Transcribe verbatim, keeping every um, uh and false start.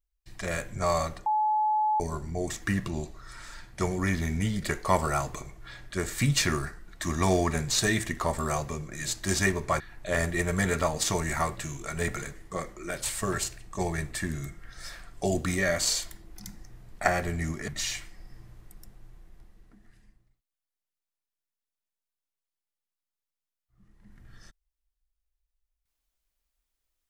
that not or most people don't really need a cover album. The feature to load and save the cover album is disabled by, and in a minute I'll show you how to enable it. But let's first go into O B S, add a new image.